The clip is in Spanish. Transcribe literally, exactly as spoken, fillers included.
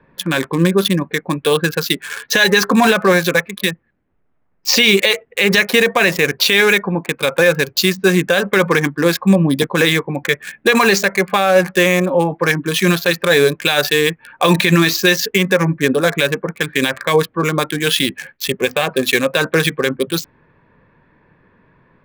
personal conmigo, sino que con todos es así. O sea, ella es como la profesora que quiere sí, e ella quiere parecer chévere, como que trata de hacer chistes y tal, pero, por ejemplo, es como muy de colegio, como que le molesta que falten, o, por ejemplo, si uno está distraído en clase, aunque no estés interrumpiendo la clase, porque al fin y al cabo es problema tuyo si si prestas atención o tal, pero si, por ejemplo, tú